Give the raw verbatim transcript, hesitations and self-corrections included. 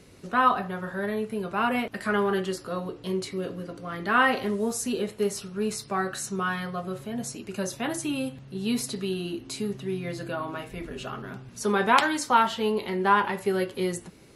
about. I've never heard anything about it. I kind of want to just go into it with a blind eye, and we'll see if this re-sparks my love of fantasy, because fantasy used to be two, three years ago my favorite genre. So my battery is flashing, and that I feel like is the